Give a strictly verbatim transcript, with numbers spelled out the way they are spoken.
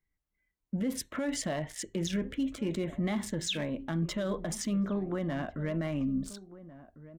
This process is repeated if necessary until a single winner remains.